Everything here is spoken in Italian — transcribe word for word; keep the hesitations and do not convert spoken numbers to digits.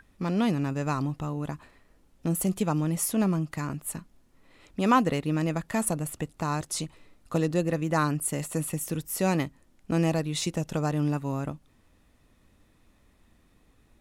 Ma noi non avevamo paura, non sentivamo nessuna mancanza. Mia madre rimaneva a casa ad aspettarci, con le due gravidanze e senza istruzione non era riuscita a trovare un lavoro.